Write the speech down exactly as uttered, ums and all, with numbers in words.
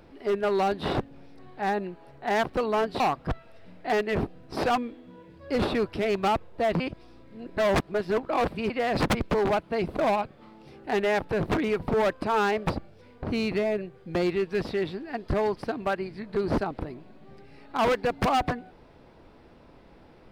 in the lunch and after lunch talk. And if some issue came up that he, no, Mizuno, he'd ask people what they thought, and after three or four times, he then made a decision and told somebody to do something. Our department